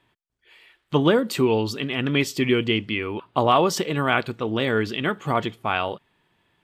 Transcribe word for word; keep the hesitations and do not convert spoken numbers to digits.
The Layer tools in Anime Studio Debut allow us to interact with the layers in our project file